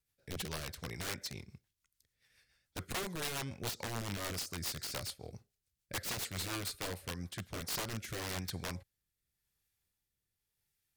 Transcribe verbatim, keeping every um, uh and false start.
in July twenty nineteen. The program was only modestly successful. Excess reserves fell from two point seven trillion dollars to one